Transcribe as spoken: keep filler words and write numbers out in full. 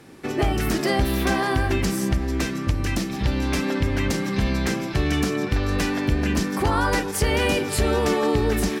Makes the difference. Quality tools.